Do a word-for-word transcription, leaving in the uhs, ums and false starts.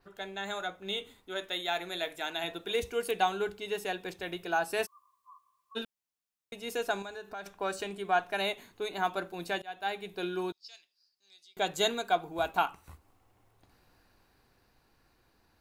करना है और अपनी जो है तैयारी में लग जाना है। तो प्ले स्टोर से डाउनलोड कीजिए सेल्फ स्टडी क्लासेस। जी से संबंधित फर्स्ट क्वेश्चन की बात करें तो यहाँ पर पूछा जाता है कि त्रिलोचन जी का जन्म कब हुआ था।